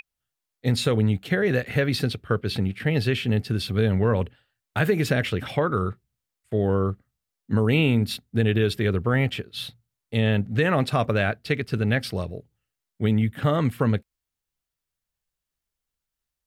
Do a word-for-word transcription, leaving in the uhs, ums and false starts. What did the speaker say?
And so when you carry that heavy sense of purpose and you transition into the civilian world, I think it's actually harder for Marines than it is the other branches. And then on top of that, take it to the next level. When you come from a